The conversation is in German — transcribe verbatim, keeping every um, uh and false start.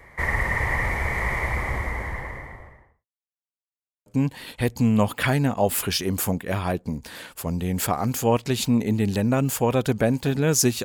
hätten noch keine Auffrischimpfung erhalten. Von den Verantwortlichen in den Ländern forderte Bentele, sich